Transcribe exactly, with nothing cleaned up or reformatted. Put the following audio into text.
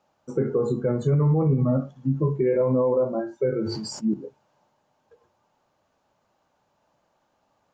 Respecto a su canción homónima, dijo que era una obra maestra irresistible.